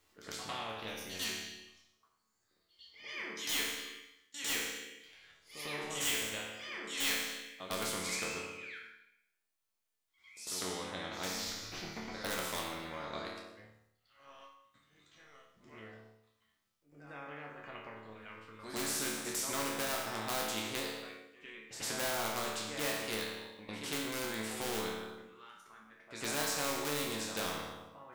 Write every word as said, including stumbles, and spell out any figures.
Ah, okay, okay, okay. So, yeah. Oh, this one's discovered. So, hang on, I, I gotta find one more I like. It's not about how hard you hit, it's about how hard you get hit and keep moving forward. Because that's how winning is done.